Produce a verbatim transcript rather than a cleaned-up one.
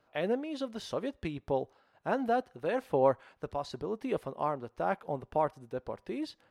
enemies of the Soviet people, and that, therefore, the possibility of an armed attack on the part of the deportees